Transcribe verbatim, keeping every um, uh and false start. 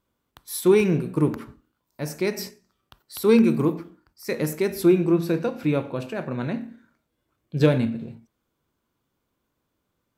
Swing group SKH swing group से SKH swing group सहित free of cost रे आपण माने जॉइन हे परिबे।